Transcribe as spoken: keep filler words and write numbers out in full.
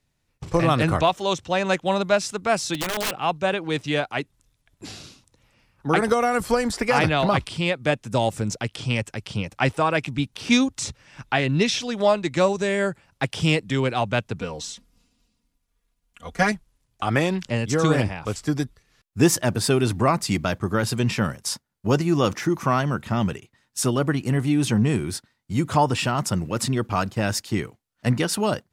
Put it and, on the and card. Buffalo's playing like one of the best of the best. So you know what? I'll bet it with you. I. We're going to go down in flames together. I know. I can't bet the Dolphins. I can't. I can't. I thought I could be cute. I initially wanted to go there. I can't do it. I'll bet the Bills. Okay. I'm in. And it's You're two and in. a half. Let's do the. This episode is brought to you by Progressive Insurance. Whether you love true crime or comedy, celebrity interviews or news, you call the shots on what's in your podcast queue. And guess what?